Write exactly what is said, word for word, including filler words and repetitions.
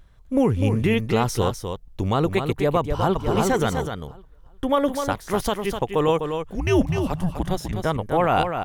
মোৰ হিন্দীৰ ক্লাছত তোমালোকে কেতিয়াবা ভাল পঢ়িছা জানো? তোমালোক ছাত্ৰ-ছাত্ৰীসকলৰ কোনেও ভাষাটোৰ কথা চিন্তা নকৰা।